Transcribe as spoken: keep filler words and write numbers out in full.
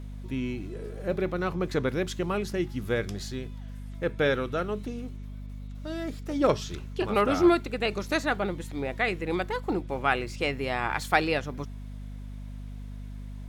ότι έπρεπε να έχουμε ξεμπερδέψει και μάλιστα η κυβέρνηση επέρονταν ότι έχει τελειώσει. Και γνωρίζουμε αυτά. Ότι και τα είκοσι τέσσερα πανεπιστημιακά ιδρύματα έχουν υποβάλει σχέδια ασφαλείας όπως